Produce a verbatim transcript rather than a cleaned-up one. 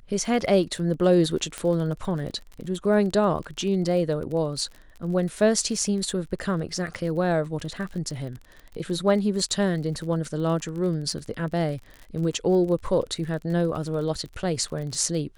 His head ached from the blows which had fallen upon it. It was growing dark, June day though it was, and when first he seems to have become exactly aware of what had happened to him, it was when he was turned into one of the larger rooms of the Abbaye, in which all were put who had no other allotted place wherein to sleep.